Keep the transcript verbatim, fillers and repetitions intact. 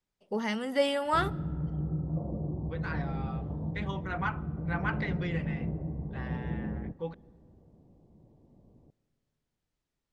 của Hoàng Minh Di luôn á. Với lại ờ, cái hôm ra mắt ra mắt cái em vê này này là cô